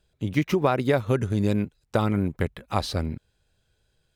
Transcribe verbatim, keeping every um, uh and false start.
یہِ چھُ واریاہ ۂڈ ہٕنٛدٮ۪ن تانن پٮ۪ٹھ آسان۔